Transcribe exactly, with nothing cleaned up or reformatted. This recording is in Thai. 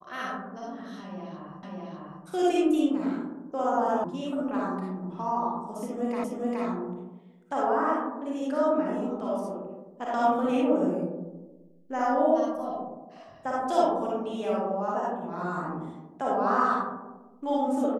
อ้าวแล้วหาใครอะคะใครอะคะคือจริงๆอ่ะตัวละครที่คนกลางกับคุณพ่อเขาซื้อด้วยกันซื้อด้วยกันแต่ว่าลีโก้หมายที่คนโตสุดแต่ตอนเขาเลี้ยงหมดเลยแล้วแล้วจบจะจบคนเดียวเพราะว่าแบบอยู่บ้านแต่ว่างงสุด